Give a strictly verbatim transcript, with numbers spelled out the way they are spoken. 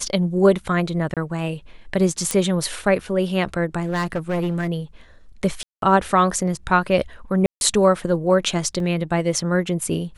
and would find another way, but his decision was frightfully hampered by lack of ready money. The few odd francs in his pocket were no store for the war chest demanded by this emergency.